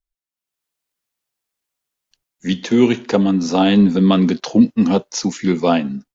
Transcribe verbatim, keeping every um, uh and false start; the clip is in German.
Wie töricht kann man sein, wenn man getrunken hat zu viel Wein?